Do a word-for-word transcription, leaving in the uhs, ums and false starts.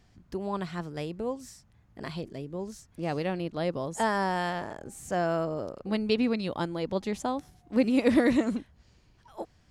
don't want to have labels. And I hate labels. Yeah, we don't need labels. Uh, so when maybe when you unlabeled yourself, when you